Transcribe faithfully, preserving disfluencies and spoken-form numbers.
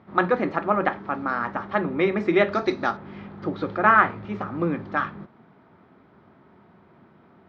มันก็เห็นชัดว่าเราดัดฟันมาจ้ะถ้าหนูไม่ไม่ซีเรียสก็ติดแบบถูกสุดก็ได้ที่สามหมื่นจ้ะ